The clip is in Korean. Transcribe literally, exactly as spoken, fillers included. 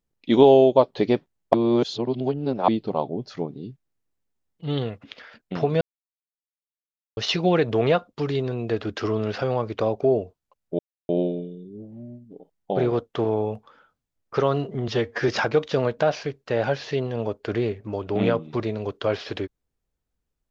이거가 되게 그 쏘고 있는 아이더라고 드론이. 음, 음. 보면 시골에 농약 뿌리는데도 드론을 사용하기도 하고, 오. 어. 그리고 또 그런 이제 그 자격증을 땄을 때 할 수 있는 것들이 뭐 농약 음. 뿌리는 것도 할 수도 있고,